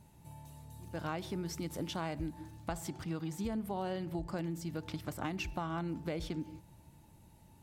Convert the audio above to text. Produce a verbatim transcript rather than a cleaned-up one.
Die Bereiche müssen jetzt entscheiden, was sie priorisieren wollen, wo können sie wirklich was einsparen, welche